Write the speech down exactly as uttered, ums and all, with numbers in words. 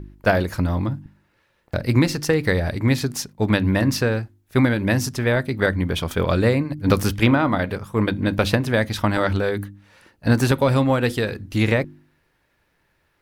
tijdelijk genomen. Uh, ik mis het zeker, ja. Ik mis het om met mensen, veel meer met mensen te werken. Ik werk nu best wel veel alleen. En dat is prima, maar de, gewoon met, met patiënten werken is gewoon heel erg leuk. En het is ook wel heel mooi dat je direct